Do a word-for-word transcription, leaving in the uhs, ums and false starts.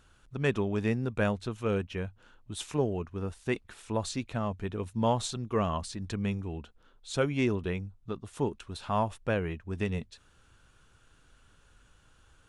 The middle, within the belt of verdure, was floored with a thick, flossy carpet of moss and grass intermingled, so yielding that the foot was half buried within it.